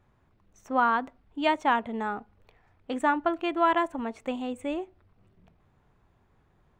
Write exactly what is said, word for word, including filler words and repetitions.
स्वाद या चाटना। एग्जाम्पल के द्वारा समझते हैं इसे।